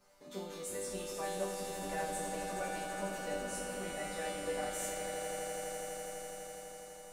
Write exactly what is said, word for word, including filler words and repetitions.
George is excused by lots of different girls as they grow in confidence through their journey with us.